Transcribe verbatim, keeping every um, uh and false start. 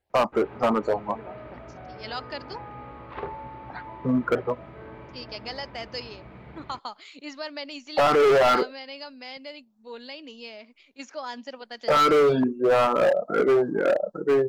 हाँ पे जाना चाहूंगा। ये लॉक कर दूं? हम्म कर दो। ठीक है, गलत है तो ये। इस बार मैंने इसीलिए अरे यार मैंने कहा मैंने बोलना ही नहीं है, इसको आंसर पता चल अरे यार अरे यार अरे